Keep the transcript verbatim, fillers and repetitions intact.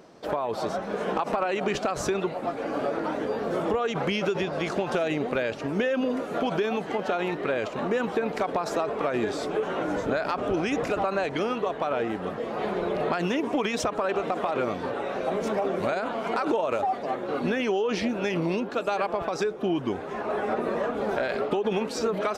Falsas. A Paraíba está sendo proibida de, de contrair empréstimo, mesmo podendo contrair empréstimo, mesmo tendo capacidade para isso. Né? A política está negando a Paraíba, mas nem por isso a Paraíba está parando. Né? Agora, nem hoje, nem nunca dará para fazer tudo. É, todo mundo precisa ficar